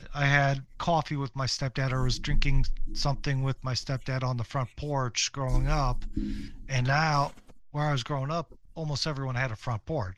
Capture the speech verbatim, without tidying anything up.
I had coffee with my stepdad, or was drinking something with my stepdad on the front porch growing up. And now, where I was growing up, almost everyone had a front porch.